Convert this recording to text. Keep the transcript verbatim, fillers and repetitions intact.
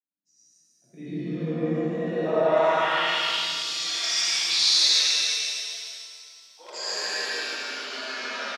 Acredito eu.